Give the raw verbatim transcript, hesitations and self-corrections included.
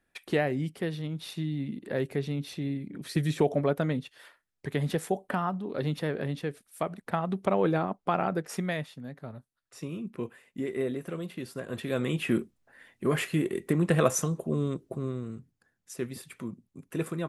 Acho que é aí que a gente, é aí que a gente se viciou completamente. Porque a gente é focado, a gente é, a gente é fabricado pra olhar a parada que se mexe, né, cara? Sim, pô. E é literalmente isso, né? Antigamente, eu acho que tem muita relação com, com serviço, tipo, telefonia